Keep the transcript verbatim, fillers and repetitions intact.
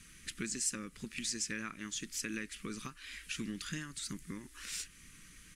exploser, ça va propulser celle-là et ensuite celle-là explosera. Je vous montrerai hein, tout simplement.